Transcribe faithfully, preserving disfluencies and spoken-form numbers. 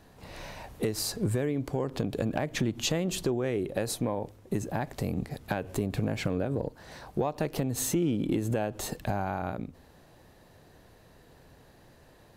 is very important and actually changed the way ESMO is acting at the international level. What I can see is that um,